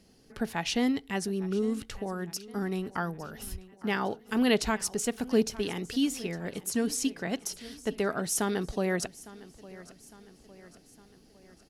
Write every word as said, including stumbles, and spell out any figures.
profession as we move towards earning our worth. Now, I'm going to talk specifically to the N Ps here. It's no secret that there are some employers